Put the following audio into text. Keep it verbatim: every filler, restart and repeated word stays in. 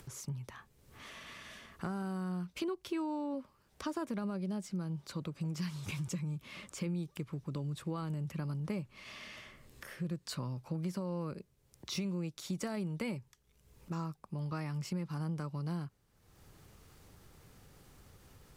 였습니다. 아, 피노키오 타사 드라마긴 하지만 저도 굉장히 굉장히 재미있게 보고 너무 좋아하는 드라마인데, 그렇죠. 거기서 주인공이 기자인데 막 뭔가 양심에 반한다거나